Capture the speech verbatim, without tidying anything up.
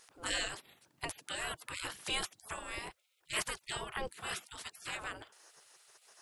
This, inspired by a fierce story, has its own twist of its own.